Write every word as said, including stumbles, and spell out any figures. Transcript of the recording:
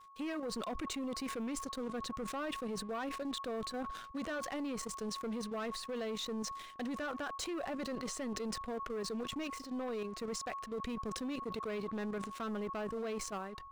Here was an opportunity for Mister Tulliver to provide for his wife and daughter without any assistance from his wife's relations, and without that too evident descent into pauperism which makes it annoying to respectable people to meet the degraded member of the family by the wayside.